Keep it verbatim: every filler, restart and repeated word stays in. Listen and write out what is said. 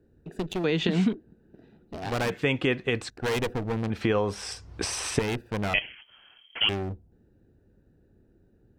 situation. Yeah. But I think it, it's great if a woman feels safe enough to